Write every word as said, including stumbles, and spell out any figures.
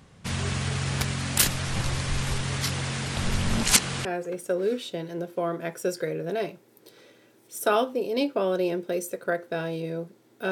Has a solution in the form x is greater than a. Solve the inequality and place the correct value